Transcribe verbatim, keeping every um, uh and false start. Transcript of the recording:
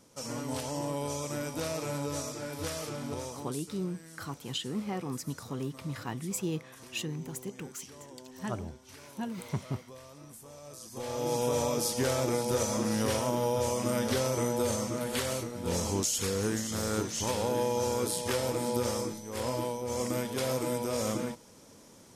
Kollegin Katja Schönherr und mein Kollege Michael Lusier, schön, dass ihr da seid. Hallo. Hallo.